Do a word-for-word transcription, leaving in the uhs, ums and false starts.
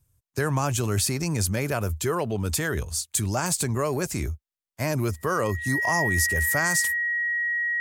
Their modular seating is made out of durable materials to last and grow with you. And with Burrow, you always get fast,